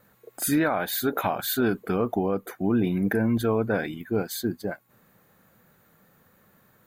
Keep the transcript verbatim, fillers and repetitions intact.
基尔施考是德国图林根州的一个市镇。